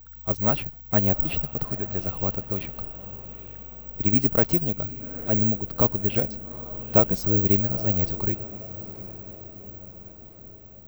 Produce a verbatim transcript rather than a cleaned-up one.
а значит, они отлично подходят для захвата точек. При виде противника они могут как убежать, так и своевременно занять укрытие.